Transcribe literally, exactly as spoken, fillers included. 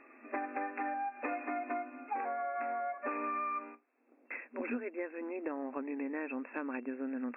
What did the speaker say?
Bonjour et bienvenue dans Remue Ménage, Ondes Femmes, Radio Zone